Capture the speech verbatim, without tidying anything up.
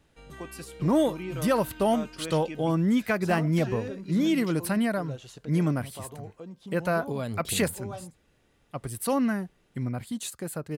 Ну, дело в том, что он никогда не был ни революционером, ни монархистом. Это общественность. Оппозиционная и монархическая, соответственно.